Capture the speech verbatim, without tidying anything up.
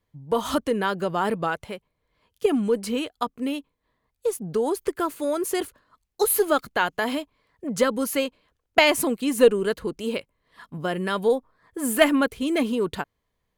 بہت ناگوار بات ہے کہ مجھے اپنے اس دوست کا فون صرف اس وقت آتا ہے جب اسے پیسوں کی ضرورت ہوتی ہے، ورنہ وہ زحمت ہی نہیں اٹھاتا۔